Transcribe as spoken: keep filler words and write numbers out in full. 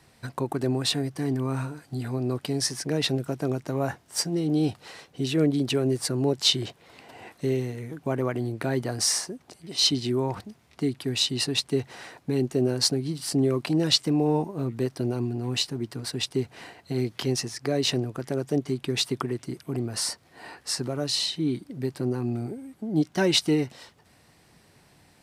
ここで申し上げたいのは、日本の建設会社の方々は常に非常に情熱を持ち、えー、我々にガイダンス、指示を提供し、そしてメンテナンスの技術におきなしてもベトナムの人々、そして、えー、建設会社の方々に提供してくれております。素晴らしいベトナムに対して